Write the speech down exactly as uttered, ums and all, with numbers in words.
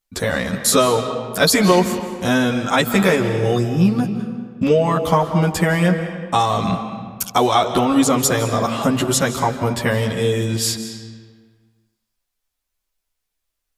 complementarian. So I've seen both, and I think I lean more complementarian. Um, I, I, the only reason I'm saying I'm not one hundred percent complementarian is